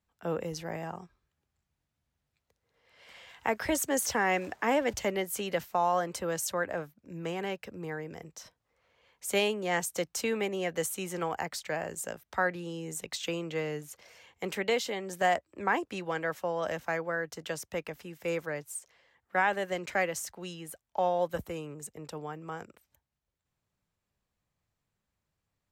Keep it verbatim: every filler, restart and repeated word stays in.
O Israel. At Christmas time, I have a tendency to fall into a sort of manic merriment, saying yes to too many of the seasonal extras of parties, exchanges, and traditions that might be wonderful if I were to just pick a few favorites, rather than try to squeeze all the things into one month.